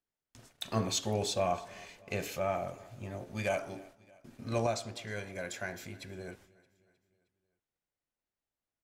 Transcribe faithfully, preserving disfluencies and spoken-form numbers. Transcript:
on the scroll saw, if uh, you know, we got the less material, you got to try and feed through the